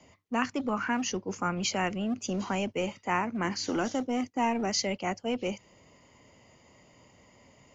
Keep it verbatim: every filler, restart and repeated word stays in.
وقتی با هم شکوفا میشویم، تیم‌های بهتر، محصولات بهتر و شرکت‌های بهتر